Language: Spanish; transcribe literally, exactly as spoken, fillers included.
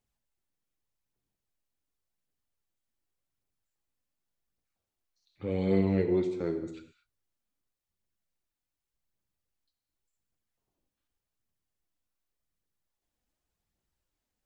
Ah, me gusta, me gusta.